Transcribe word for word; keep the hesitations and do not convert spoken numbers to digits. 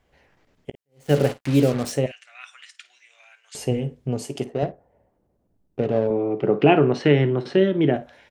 ese respiro, no sé, al trabajo, al estudio, a no sé, no sé qué sea. Pero, pero claro, no sé, no sé, mira.